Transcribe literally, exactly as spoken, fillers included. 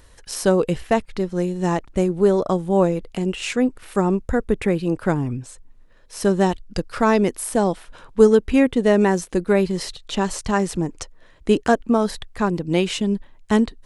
so effectively that they will avoid and shrink from perpetrating crimes, so that the crime itself will appear to them as the greatest chastisement, the utmost condemnation and